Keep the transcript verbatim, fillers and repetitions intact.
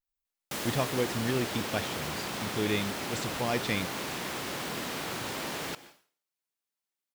We talk about some really key questions, including the supply chain.